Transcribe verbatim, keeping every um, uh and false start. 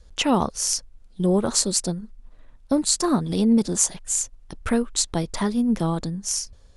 Charles, Lord Ossulston, owned Starnley in Middlesex, approached by Italian gardens.